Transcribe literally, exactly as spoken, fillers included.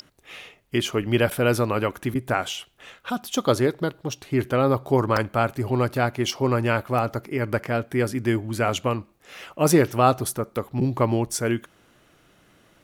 És hogy mire fel ez a nagy aktivitás? Hát csak azért, mert most hirtelen a kormánypárti honatják és honanyák váltak érdekeltté az időhúzásban. Azért változtattak munkamódszerük,